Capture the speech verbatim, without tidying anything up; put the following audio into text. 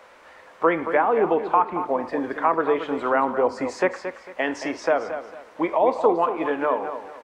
Bring valuable talking points into the conversations around Bill C six and C seven. We also want you to know